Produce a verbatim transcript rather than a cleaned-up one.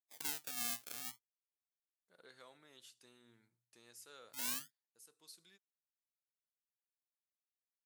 Cara, realmente tem, tem essa, essa possibilidade.